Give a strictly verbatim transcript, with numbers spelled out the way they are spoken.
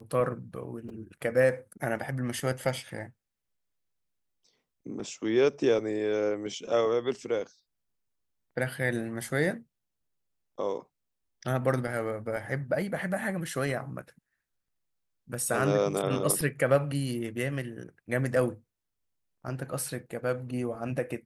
والطرب والكباب، انا بحب المشويات فشخ يعني. مشويات يعني آه، مش قوي بالفراخ. فراخ المشويه. اه. انا برضه بحب بحب اي بحب اي حاجه مشويه عامه. بس عندك انا مثلا انا قصر الكبابجي بيعمل جامد قوي. عندك قصر الكبابجي وعندك